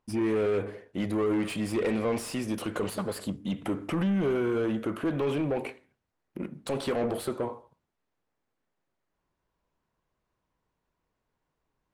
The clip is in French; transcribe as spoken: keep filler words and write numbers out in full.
euh, il doit utiliser N vingt-six, des trucs comme ça, parce qu'il il peut plus, euh, il peut plus être dans une banque tant qu'il rembourse pas.